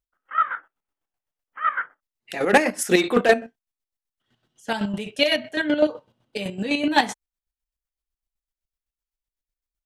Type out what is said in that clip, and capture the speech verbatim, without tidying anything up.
എവിടെ ശ്രീകുട്ടൻ? സന്ധിക്കേ എത്തുള്ളൂ എന്നു ഈ നശ